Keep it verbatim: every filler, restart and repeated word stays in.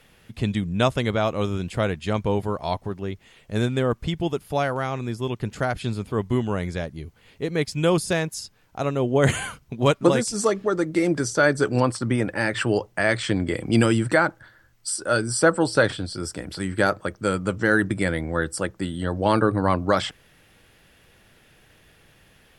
can do nothing about other than try to jump over awkwardly. And then there are people that fly around in these little contraptions and throw boomerangs at you. It makes no sense. I don't know where, what, but like... this is like where the game decides it wants to be an actual action game. You know, you've got uh, several sections to this game. So you've got like the, the very beginning where it's like the you're wandering around Russia.